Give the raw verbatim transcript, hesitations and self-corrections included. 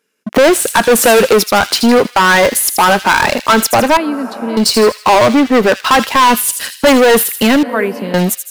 This episode is brought to you by Spotify. On Spotify, you can tune into all of your favorite podcasts, playlists, and party tunes